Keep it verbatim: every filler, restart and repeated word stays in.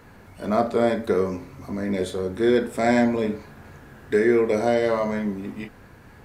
And I think, uh, I mean, it's a good family deal to have. I mean, you,